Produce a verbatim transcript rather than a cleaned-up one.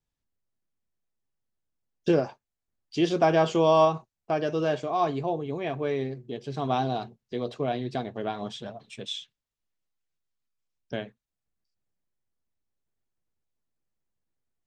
是，即使大家说大家都在说啊，以后我们永远会远程上班了，结果突然又叫你回办公室了，确实。对。